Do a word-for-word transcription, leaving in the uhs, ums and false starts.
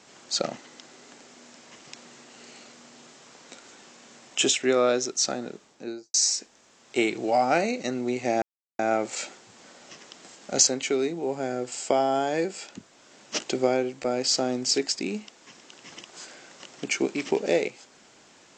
So, just realize that sine is eight y, and we have, essentially, we'll have five divided by sine sixty, which will equal a.